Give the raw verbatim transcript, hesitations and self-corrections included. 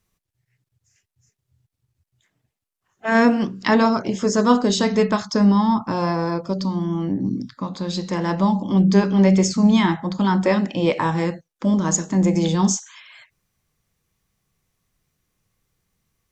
Euh, alors, il faut savoir que chaque département, euh, quand on, quand j'étais à la banque, on, de- on était soumis à un contrôle interne et à répondre à certaines exigences.